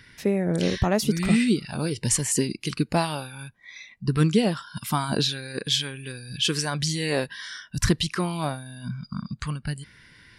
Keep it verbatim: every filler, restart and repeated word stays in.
fait euh, par la suite. Oui, quoi. oui, ah oui, bah ça c'est quelque part euh, de bonne guerre. Enfin, je je le je faisais un billet euh, très piquant euh, pour ne pas dire